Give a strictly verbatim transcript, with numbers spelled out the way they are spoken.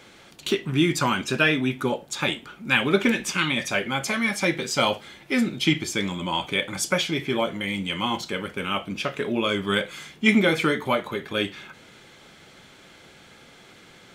Kit review time. Today we've got tape. Now we're looking at Tamiya tape. Now Tamiya tape itself isn't the cheapest thing on the market, and especially if you're like me and you mask everything up and chuck it all over it, you can go through it quite quickly.